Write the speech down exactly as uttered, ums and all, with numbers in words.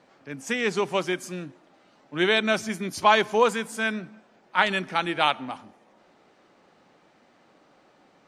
den C S U-Vorsitzenden. Und wir werden aus diesen zwei Vorsitzenden einen Kandidaten machen.